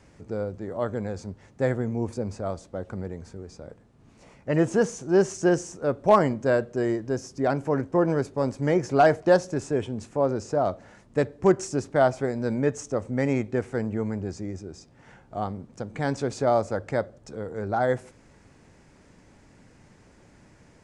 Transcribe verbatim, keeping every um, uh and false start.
the, the organism, they remove themselves by committing suicide. And it's this, this, this uh, point that the, this, the unfolded protein response makes life-death decisions for the cell that puts this pathway in the midst of many different human diseases. Um, some cancer cells are kept uh, alive